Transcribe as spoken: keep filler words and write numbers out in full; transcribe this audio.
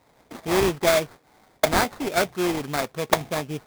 Here it is, guys, and I actually upgraded my propane tanky